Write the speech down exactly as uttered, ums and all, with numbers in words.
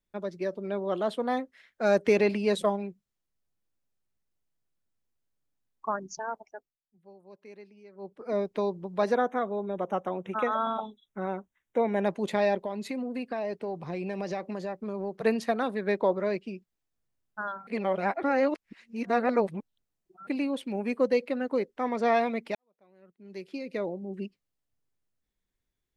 बच गया। तुमने वो वाला सुना है अ, तेरे लिए सॉन्ग? कौन सा मतलब? वो वो तेरे लिए वो अ, तो बज रहा था वो, मैं बताता हूँ ठीक है। हाँ। हाँ। तो मैंने पूछा यार कौन सी मूवी का है, तो भाई ने मजाक मजाक में, वो प्रिंस है ना विवेक ओबरॉय की, हाँ। लेकिन और यार आए हो सीधा गलो। एक्चुअली उस मूवी को देख के मेरे को इतना मजा आया, मैं क्या बताऊं यार। तुम देखी है क्या वो मूवी?